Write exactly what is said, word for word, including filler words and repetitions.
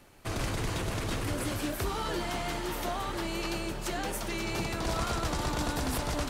'Cause if you're falling for me, just be one.